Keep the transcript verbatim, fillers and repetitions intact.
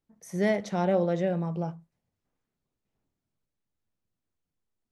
Size çare olacağım abla.